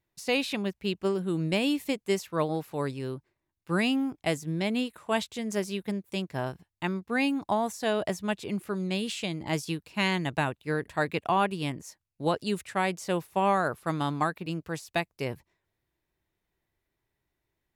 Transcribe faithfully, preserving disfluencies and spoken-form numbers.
conversation with people who may fit this role for you. Bring as many questions as you can think of, and bring also as much information as you can about your target audience, what you've tried so far from a marketing perspective.